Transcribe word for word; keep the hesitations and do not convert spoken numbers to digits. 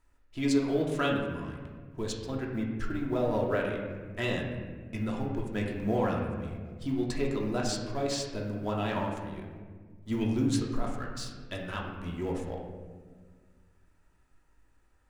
He is an old friend of mine who has plundered me pretty well already, and, in the hope of making more out of me, he will take a less price than the one I offer you. You will lose the preference, and that will be your fault.